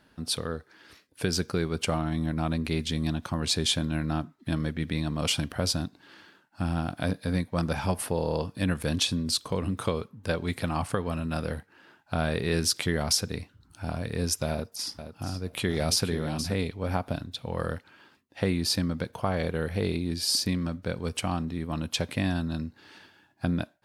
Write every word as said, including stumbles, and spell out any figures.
or physically withdrawing or not engaging in a conversation or not, you know, maybe being emotionally present. Uh, I, I think one of the helpful interventions, quote unquote, that we can offer one another uh, is curiosity. Uh, is that uh, the curiosity around, hey, what happened? Or, hey, you seem a bit quiet, or hey, you seem a bit withdrawn. Do you want to check in? And and